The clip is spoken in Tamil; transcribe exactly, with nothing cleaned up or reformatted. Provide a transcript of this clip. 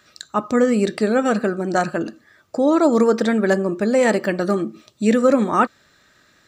அப்பொழுது இரு கிழவர்கள் வந்தார்கள். கோர உருவத்துடன் விளங்கும் பிள்ளையாரை கண்டதும் இருவரும்